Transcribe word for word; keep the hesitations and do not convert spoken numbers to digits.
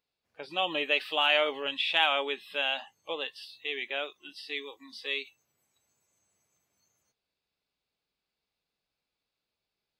Because normally they fly over and shower with uh, bullets. Here we go. Let's see what we can see.